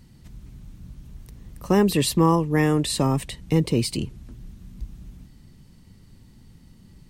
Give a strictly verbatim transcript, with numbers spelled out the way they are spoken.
Clams are small, round, soft, and tasty.